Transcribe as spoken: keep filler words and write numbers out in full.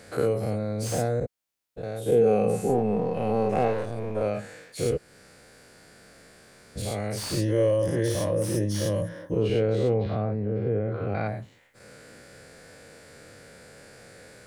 可能像这个父母然后他们的就买是一个最好的品种，我觉得这种猫咪就特别可爱。